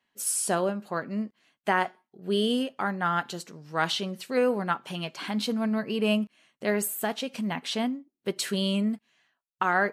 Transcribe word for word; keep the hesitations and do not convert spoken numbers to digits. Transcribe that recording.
It's so important that we are not just rushing through. We're not paying attention when we're eating. There is such a connection between our